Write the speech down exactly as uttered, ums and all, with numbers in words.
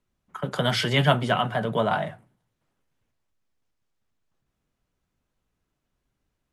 可可能时间上比较安排得过来。